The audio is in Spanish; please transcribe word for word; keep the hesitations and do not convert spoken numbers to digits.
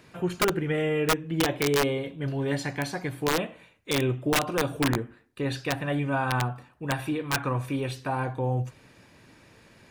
Justo el primer día que me mudé a esa casa, que fue el cuatro de julio, que es que hacen ahí una, una fie- macro fiesta con